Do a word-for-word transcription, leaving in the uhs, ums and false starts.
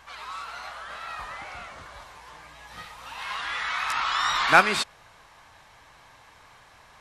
남이